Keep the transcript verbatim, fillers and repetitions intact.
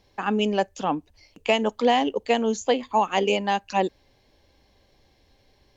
داعمين لترامب، كانوا قلال وكانوا يصيحوا علينا قل